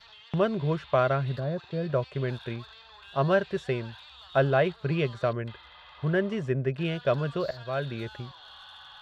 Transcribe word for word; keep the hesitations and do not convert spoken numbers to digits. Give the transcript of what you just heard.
सुमन घोष पारां हिदायत कयल documentary Amartya Sen: a life re-examined हुननि जी ज़िंदगी ऐं कम जो अहवालु ॾिए थी।